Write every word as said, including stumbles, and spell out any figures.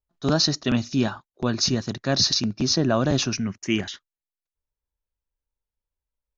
toda se estremecía, cual si acercarse sintiese la hora de sus nupcias.